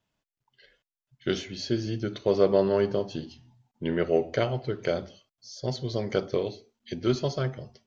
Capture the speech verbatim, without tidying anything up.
Je suis saisi de trois amendements identiques, numéros quarante-quatre, cent soixante-quatorze et deux cent cinquante.